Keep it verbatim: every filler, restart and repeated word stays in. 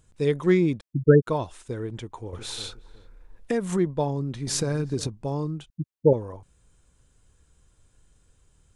They agreed to break off their intercourse. Every bond, he said, is a bond to sorrow.